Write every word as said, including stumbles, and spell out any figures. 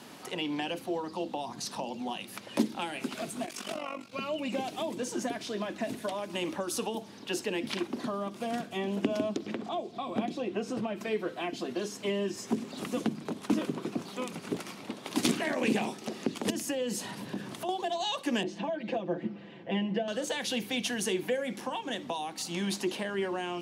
in a metaphorical box called life. All right, what's next? Um, well, we got, oh, this is actually my pet frog named Percival. Just gonna keep her up there. And, uh, oh, oh, actually, this is my favorite. Actually, this is, the, the, the, there we go. This is Full Metal Alchemist hardcover. And uh, this actually features a very prominent box used to carry around